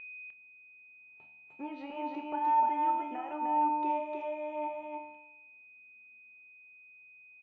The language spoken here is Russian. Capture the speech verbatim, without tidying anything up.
Снежинки падают на руке.